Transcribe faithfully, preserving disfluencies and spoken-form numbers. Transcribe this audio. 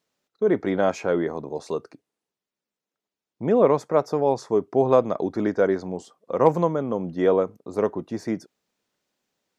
ktorý prinášajú jeho dôsledky. Mill rozpracoval svoj pohľad na utilitarizmus v rovnomennom diele z roku tisíc